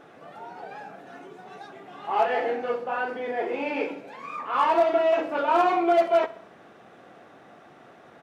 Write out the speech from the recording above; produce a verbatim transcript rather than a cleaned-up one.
अरे हिंदुस्तान भी नहीं, आलम इस्लाम में तो